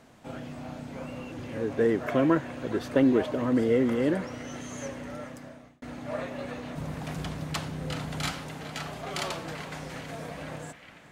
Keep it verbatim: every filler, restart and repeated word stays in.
There's Dave Clemmer, a distinguished Army aviator.